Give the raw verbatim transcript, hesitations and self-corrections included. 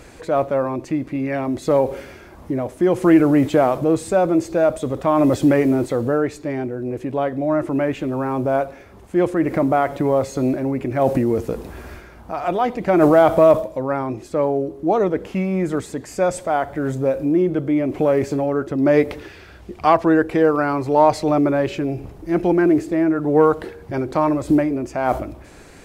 out there on T P M. So, you know, feel free to reach out. Those seven steps of autonomous maintenance are very standard, and if you'd like more information around that, feel free to come back to us and, and we can help you with it. Uh, I'd like to kind of wrap up around, so what are the keys or success factors that need to be in place in order to make operator care rounds, loss elimination, implementing standard work, and autonomous maintenance happen?